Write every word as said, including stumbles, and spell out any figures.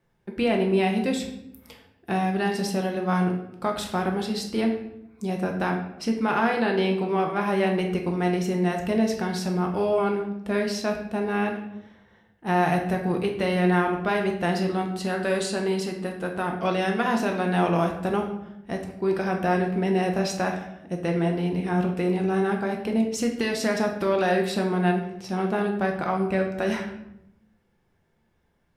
pieni miehitys. Yleensä siellä oli vain kaksi farmasistia. Ja tota, sit mä aina niin kun mä vähän jännitti, kun meni sinne, että kenes kanssa mä oon töissä tänään. Ää, että kun itse ei enää ollut päivittäin silloin siellä töissä, niin sitten tota, oli aina vähän sellainen olo, että no, että kuinkahan tää nyt menee tästä eteenpäin niin ihan rutiinilla enää kaikki. Niin sitten jos siellä sattuu olemaan yksi semmoinen, sanotaan nyt vaikka ankeuttaja,